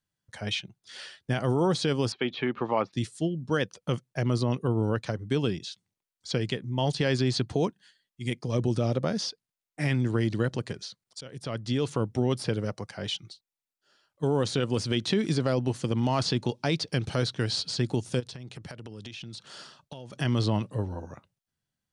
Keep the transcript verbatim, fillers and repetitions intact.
location. Now, Aurora Serverless v two provides the full breadth of Amazon Aurora capabilities. So you get multi-A Z support, you get global database, and read replicas. So it's ideal for a broad set of applications. Aurora Serverless v two is available for the MySQL eight and PostgreSQL thirteen compatible editions of Amazon Aurora.